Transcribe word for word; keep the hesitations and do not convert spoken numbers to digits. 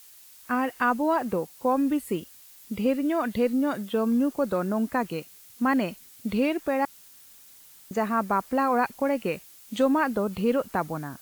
ᱟᱨ ᱟᱵᱚᱣᱟᱜ ᱫᱚ ᱠᱚᱢ ᱵᱤᱥᱤ ᱰᱷᱮᱨ ᱧᱚᱜ ᱰᱷᱮᱨ ᱧᱚᱜ ᱡᱚᱢ ᱧᱩ ᱠᱚᱫᱚ ᱱᱚᱝᱠᱟ ᱜᱮ ᱢᱟᱱᱮ ᱰᱷᱮᱨ ᱯᱮᱲᱟ ᱡᱟᱦᱟᱸ ᱵᱟᱯᱞᱟ ᱚᱲᱟᱜ ᱠᱚᱨᱮ ᱜᱮ ᱡᱚᱢᱟᱜ ᱫᱚ ᱰᱷᱮᱨᱚᱜ ᱛᱟᱵᱚᱱᱟ᱾